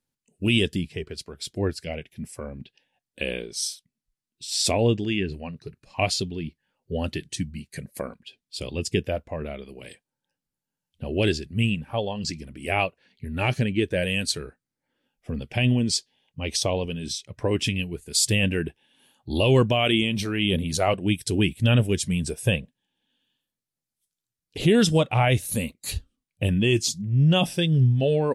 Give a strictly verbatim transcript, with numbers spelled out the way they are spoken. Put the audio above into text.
we at D K Pittsburgh Sports got it confirmed as solidly as one could possibly want it to be confirmed. So let's get that part out of the way. Now, what does it mean? How long is he going to be out? You're not going to get that answer from the Penguins. Mike Sullivan is approaching it with the standard lower body injury, and he's out week to week, none of which means a thing. Here's what I think, and it's nothing more